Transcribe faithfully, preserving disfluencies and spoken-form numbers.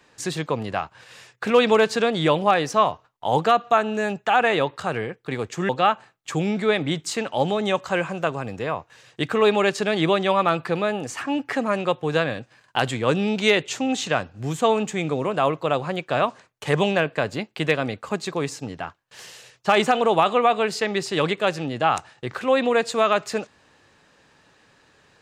쓰실 겁니다. 클로이 모레츠는 이 영화에서 억압받는 딸의 역할을, 그리고 줄리아가 종교에 미친 어머니 역할을 한다고 하는데요. 이 클로이 모레츠는 이번 영화만큼은 상큼한 것보다는 아주 연기에 충실한 무서운 주인공으로 나올 거라고 하니까요. 개봉날까지 기대감이 커지고 있습니다. 자, 이상으로 와글와글 씨엔비씨 여기까지입니다. 클로이 모레츠와 같은